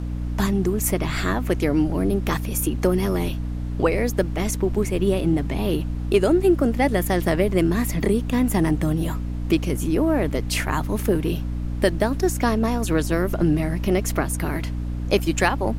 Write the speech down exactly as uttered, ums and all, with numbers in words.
Pan dulce to have with your morning cafecito in L A. Where's the best pupuseria in the Bay? ¿Y dónde encontrar la salsa verde más rica en San Antonio? Because you're the travel foodie. The Delta Sky Miles Reserve American Express card. If you travel,